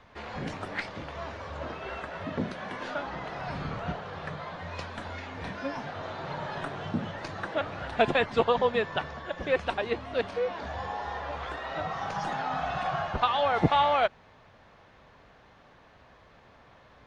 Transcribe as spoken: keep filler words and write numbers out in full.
他在桌后面打，越打越碎。Power, power。